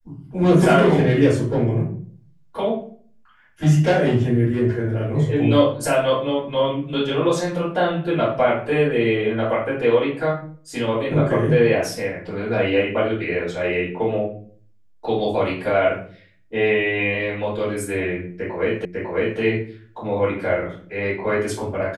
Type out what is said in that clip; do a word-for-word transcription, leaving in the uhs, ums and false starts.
Uno sabe ingeniería, supongo, ¿no? ¿Cómo? Física e ingeniería en general, ¿no? Eh, No, Supongo. o sea, no, no, no, no, yo no lo centro tanto en la parte de, en la parte teórica, sino más bien en la Ok, parte de hacer. Entonces ahí hay varios videos, ahí hay cómo, cómo fabricar eh, motores de, de cohete, cómo fabricar eh, cohetes con paracaídas